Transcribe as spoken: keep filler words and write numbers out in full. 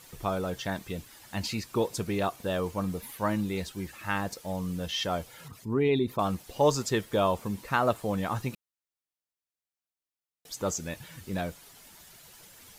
the Polo champion, and she's got to be up there with one of the friendliest we've had on the show. Really fun, positive girl from California. I think, doesn't it? You know,